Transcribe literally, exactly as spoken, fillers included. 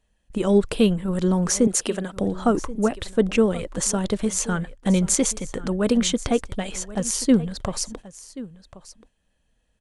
The old king, who had long since given up all hope, wept for joy at the sight of his son, and insisted that the wedding should take place as soon as possible.